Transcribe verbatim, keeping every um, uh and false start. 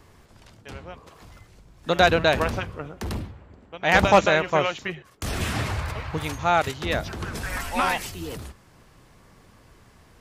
เห็นไหมเพื่อน Don't die Don't die I have course I have course กูยิงพลาดไอ้เหี้ย